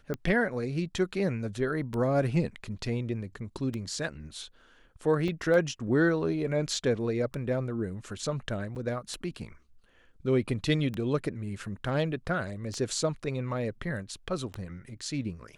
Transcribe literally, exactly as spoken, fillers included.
Apparently he took in the very broad hint contained in the concluding sentence, for he trudged wearily and unsteadily up and down the room for some time without speaking, though he continued to look at me from time to time as if something in my appearance puzzled him exceedingly.